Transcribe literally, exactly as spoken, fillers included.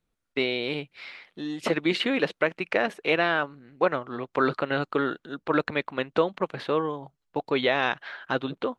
de el servicio y las prácticas era, mm, bueno, lo- por lo que, no- col- por lo que me comentó un profesor un poco ya adulto,